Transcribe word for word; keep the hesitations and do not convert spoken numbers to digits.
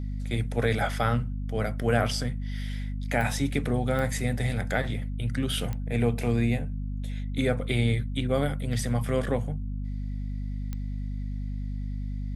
que por el afán, por apurarse, casi que provocan accidentes en la calle. Incluso el otro día iba, eh, iba en el semáforo rojo